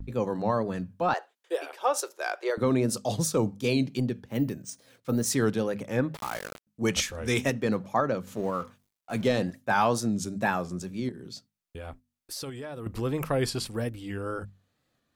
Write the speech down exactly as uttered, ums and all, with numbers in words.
take over Morrowind, but yeah. because of that, the Argonians also gained independence from the Cyrodiilic Empire, which right. they had been a part of for, again, thousands and thousands of years. Yeah. So yeah, the Oblivion Crisis, Red Year,